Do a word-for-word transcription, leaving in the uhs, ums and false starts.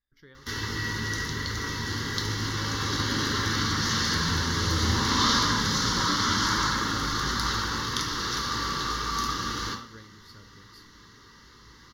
trail.